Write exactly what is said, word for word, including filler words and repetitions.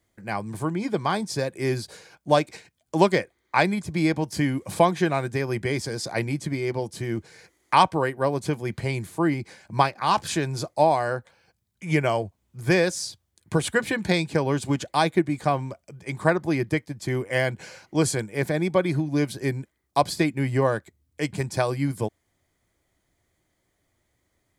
Now, for me, the mindset is like, look at, I need to be able to function on a daily basis. I need to be able to operate relatively pain-free. My options are, you know, this, prescription painkillers, which I could become incredibly addicted to. And listen, if anybody who lives in upstate New York, it can tell you the